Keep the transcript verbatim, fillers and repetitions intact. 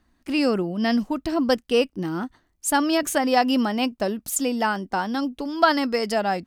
ಬೇಕ್ರಿಯೋರು ನನ್ ಹುಟ್ಟ್‌ಹಬ್ಬದ್ ಕೇಕ್‌ನ ಸಮಯಕ್ ಸರ್ಯಾಗಿ ಮನೆಗ್ ತಲುಪಿಸ್ಲಿಲ್ಲ ಅಂತ ನಂಗ್ ತುಂಬಾನೇ ಬೇಜಾರಾಯ್ತು.